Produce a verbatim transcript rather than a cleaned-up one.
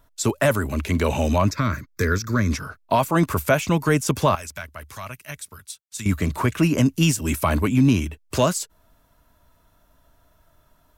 so everyone can go home on time. There's Grainger, offering professional-grade supplies backed by product experts, so you can quickly and easily find what you need. Plus,